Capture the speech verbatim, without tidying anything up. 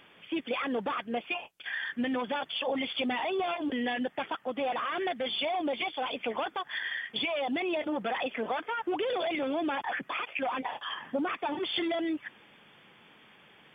لأنه بعد ما من وزارة الشؤون الاجتماعية ومن التفقدية العامة باش جاء وما جاش رئيس الغرفة، جاء من ينوب رئيس الغرفة وقالوا إنه هما تحصلوا على وما عطاهمش